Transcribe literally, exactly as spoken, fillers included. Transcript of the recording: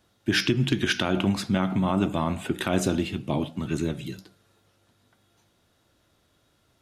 Bestimmte Gestaltungsmerkmale waren für kaiserliche Bauten reserviert.